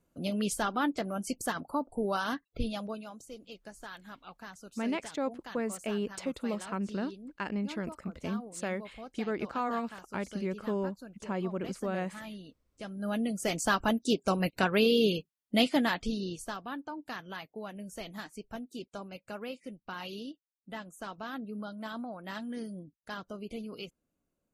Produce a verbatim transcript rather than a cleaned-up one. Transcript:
ยังมีชาวบ้านจำนวนสิบสามครอบครัวที่ยังบ่ยอมเซ็นเอกสารรับเอาค่าชดเชย My next job was a total loss handler at an insurance company. So if you wrote your car off, I'd give you a call, tell you what it was worth. จำนวน หนึ่งแสนยี่สิบพัน กีบต่อเมกะเรในขณะที่ชาวบ้านต้องการหลายกว่า หนึ่งแสนห้าสิบพัน กีบต่อเมกะเรขึ้นไปดังชาวบ้านอยู่เมืองนาโมนางหนึ่งกล่าวต่อวิทยุ